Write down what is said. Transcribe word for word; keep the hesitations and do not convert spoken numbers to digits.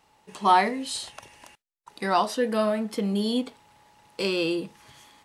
pliers. You're also going to need a